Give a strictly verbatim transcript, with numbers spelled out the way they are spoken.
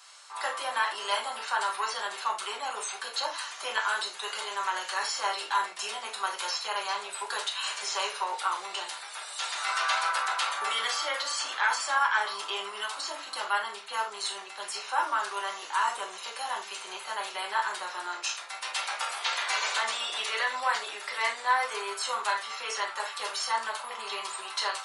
ka tena ilaina ny fanavoazana ny fambolena ireo vokatra tena andriny toe-karena malagasy ary anidinana eto Madagasikara ihany ny vokatra izay vao ahondrana. Omena sehatra sy asa ary enoina kosa ny fikambanany mpiaro-ny zon'ny mpanjifa manoloana ny ady amin'ny fiakaran'ny vidin'entana ilaina andavanandro. Any ivelany moa ny Ukraine dia tsy eo ambany fifehezan'ny tafika Rosianina akory ny renivohitra